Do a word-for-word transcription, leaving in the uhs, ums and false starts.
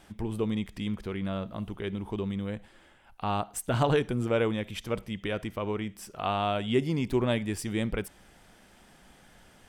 plus Dominic Thiem, ktorý na Antuke jednoducho dominuje. A stále je ten Zverev nejaký štvrtý, piatý favorit a jediný turnaj, kde si viem predstaviť